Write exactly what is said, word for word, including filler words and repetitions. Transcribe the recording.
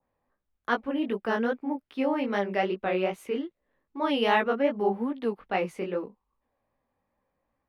আপুনি দোকানত মোক কিয় ইমান গালি পাৰি আছিল? মই ইয়াৰ বাবে বহুত দুখ পাইছিলোঁ।